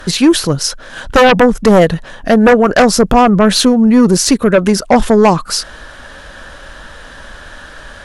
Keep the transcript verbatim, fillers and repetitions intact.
is useless. They are both dead, and no one else upon Barsoom knew the secret of these awful locks.